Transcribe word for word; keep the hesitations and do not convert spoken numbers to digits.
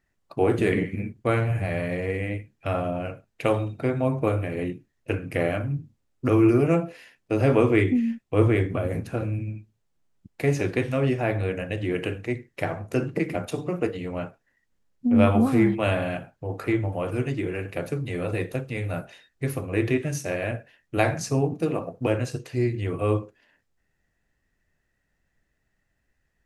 của chuyện quan hệ ờ, trong cái mối quan hệ tình cảm đôi lứa đó. Tôi thấy bởi vì Ừ. bởi vì bản thân cái sự kết nối giữa hai người này nó dựa trên cái cảm tính, cái cảm xúc rất là nhiều mà. Ừ, Và đúng một khi rồi. mà một khi mà mọi thứ nó dựa trên cảm xúc nhiều á thì tất nhiên là cái phần lý trí nó sẽ lắng xuống, tức là một bên nó sẽ thiên nhiều hơn.